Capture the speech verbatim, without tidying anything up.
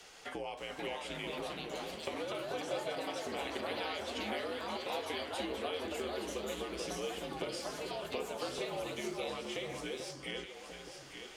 Co-op amp, we actually need to run. So I'm going to try to place that down on the schematic, and right now it's generic op amp to a really sure if it's let me run a simulation of this. But the first thing I want to do is I want to change this and